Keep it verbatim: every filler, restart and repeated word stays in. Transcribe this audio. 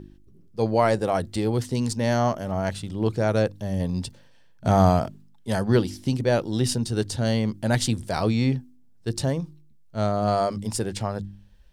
the way that I deal with things now, and I actually look at it and uh, you know really think about it, listen to the team, and actually value the team um, instead of trying to